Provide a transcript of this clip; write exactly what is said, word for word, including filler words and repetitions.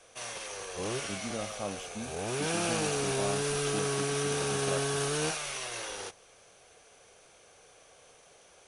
Godzina halszki.